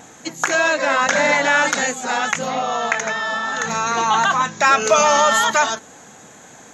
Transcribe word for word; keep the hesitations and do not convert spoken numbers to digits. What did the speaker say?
Pizza della stessa zona, la fatta apposta.